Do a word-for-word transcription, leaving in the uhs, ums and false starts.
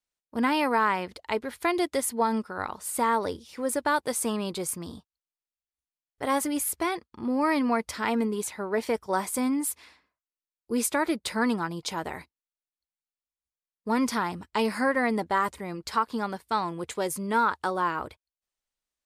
When I arrived, I befriended this one girl, Sally, who was about the same age as me. But as we spent more and more time in these horrific lessons, we started turning on each other. One time, I heard her in the bathroom talking on the phone, which was not allowed.